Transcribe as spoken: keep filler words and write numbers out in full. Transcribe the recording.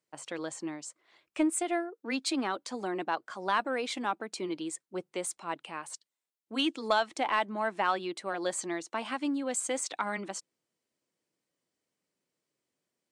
Podcaster listeners, consider reaching out to learn about collaboration opportunities with this podcast. We'd love to add more value to our listeners by having you assist our investors.